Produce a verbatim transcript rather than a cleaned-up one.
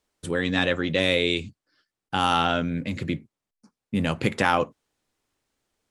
wearing that every day um, and could be, you know, picked out